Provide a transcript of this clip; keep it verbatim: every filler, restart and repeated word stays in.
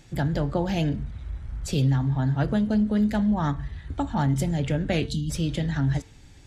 感到高興。前南韓海軍軍官金話，北韓正係準備再次進行核